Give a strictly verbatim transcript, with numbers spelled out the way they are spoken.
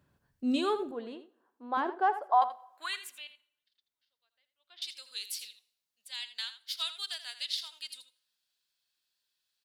নিয়মগুলি Marcus of কুইন্সবেরি প্রকাশিত হয়েছিল, যার নাম সর্বদা তাদের সঙ্গে যুক্ত।